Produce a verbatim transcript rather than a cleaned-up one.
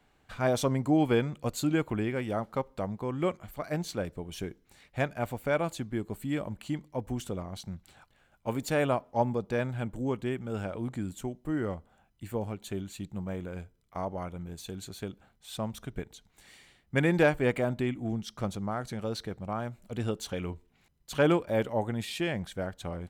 har jeg som min gode ven og tidligere kollega Jakob Damgaard Lund fra Anslag på besøg. Han er forfatter til biografier om Kim og Buster Larsen, og vi taler om, hvordan han bruger det med at have udgivet to bøger i forhold til sit normale arbejde med at sælge sig selv som skribent. Men inden da vil jeg gerne dele ugens content marketing redskab med dig, og det hedder Trello. Trello er et organiseringsværktøj,